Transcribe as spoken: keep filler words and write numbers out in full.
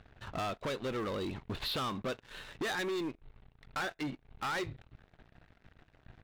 uh, quite literally with some. But yeah, I mean, I I